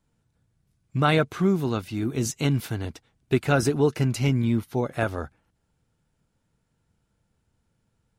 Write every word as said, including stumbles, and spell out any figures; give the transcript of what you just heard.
My approval of you is infinite, because it will continue forever.